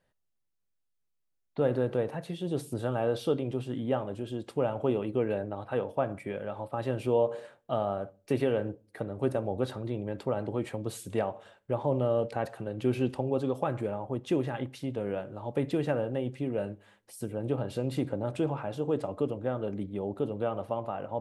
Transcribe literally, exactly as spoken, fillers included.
对对对，他其实就死神来的设定就是一样的，就是突然会有一个人，然后他有幻觉，然后发现说，呃，这些人可能会在某个场景里面突然都会全部死掉，然后呢，他可能就是通过这个幻觉，然后会救下一批的人，然后被救下来的那一批人，死神就很生气，可能最后还是会找各种各样的理由、各种各样的方法，然后。